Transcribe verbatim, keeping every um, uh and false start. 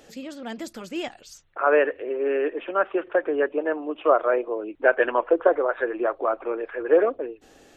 durante estos días. A ver, eh, es una fiesta que ya tiene mucho arraigo y ya tenemos fecha que va a ser el día cuatro de febrero. Eh,